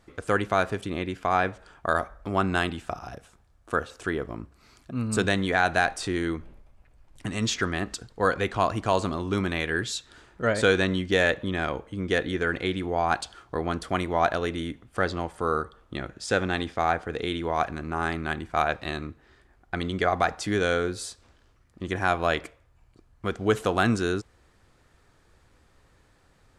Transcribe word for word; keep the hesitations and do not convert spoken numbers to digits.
a thirty-five, fifty, and eighty-five are one ninety-five for three of them. Mm-hmm. So then you add that to an instrument, or they call he calls them illuminators. Right. So then you get, you know, you can get either an eighty watt or one twenty watt L E D Fresnel for, you know, seven ninety-five for the eighty watt and the nine ninety-five. And I mean, you can go out and buy two of those. You can have like with with the lenses.